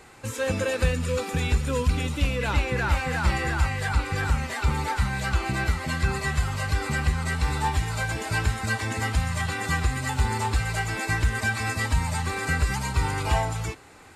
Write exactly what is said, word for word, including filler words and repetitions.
Sempre vento freddo che tira, tira, tira, tira.